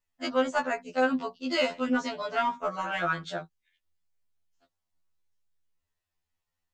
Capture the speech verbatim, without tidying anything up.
te pones a practicar un poquito y después nos encontramos por la revancha.